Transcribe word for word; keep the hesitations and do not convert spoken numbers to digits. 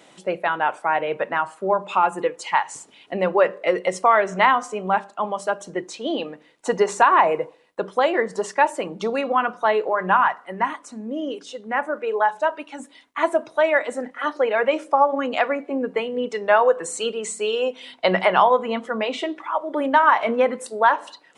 They found out Friday, but now four positive tests. And then what, as far as now, seemed left almost up to the team to decide, the players discussing, do we want to play or not? And that, to me, it should never be left up, because as a player, as an athlete, are they following everything that they need to know with the C D C and, and all of the information? Probably not. And yet it's left